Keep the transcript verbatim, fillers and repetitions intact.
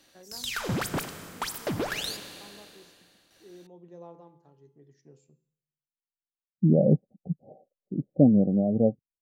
Tayland standart eski e, mobilyalardan mı tercih etmeyi düşünüyorsun? Ya istemiyorum ya biraz